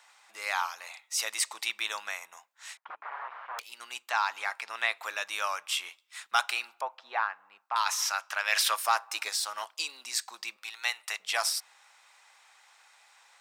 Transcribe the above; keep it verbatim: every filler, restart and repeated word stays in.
ideale, sia discutibile o meno, in un'Italia che non è quella di oggi, ma che in pochi anni passa attraverso fatti che sono indiscutibilmente già